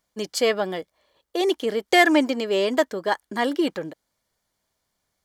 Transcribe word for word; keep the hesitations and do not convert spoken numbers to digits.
നിക്ഷേപങ്ങൾ എനിക്ക് റിട്ടയർമെൻറിന് വേണ്ട തുക നൽകിയിട്ടുണ്ട്.